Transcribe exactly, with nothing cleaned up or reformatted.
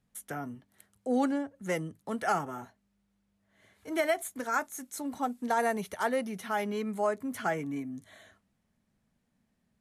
dann, ohne Wenn und Aber. In der letzten Ratssitzung konnten leider nicht alle, die teilnehmen wollten, teilnehmen.